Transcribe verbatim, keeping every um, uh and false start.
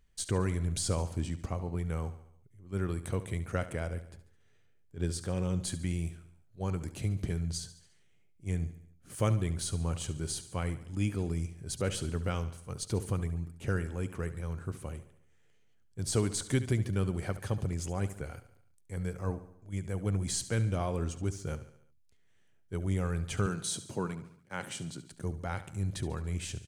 story in himself, as you probably know. Literally cocaine crack addict that has gone on to be one of the kingpins in funding so much of this fight legally, especially they're bound still funding Carrie Lake right now in her fight. And so it's a good thing to know that we have companies like that, and that are we that when we spend dollars with them, that we are in turn supporting actions that go back into our nation.